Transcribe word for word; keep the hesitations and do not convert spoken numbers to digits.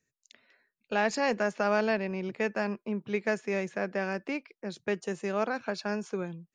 Lasa eta Zabalaren hilketan inplikazioa izateagatik espetxe zigorra jasan zuen.